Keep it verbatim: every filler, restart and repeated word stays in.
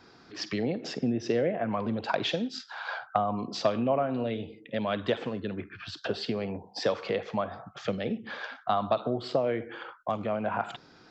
experience in this area and my limitations. Um, so not only am I definitely going to be pursuing self-care for my for me, um, but also I'm going to have to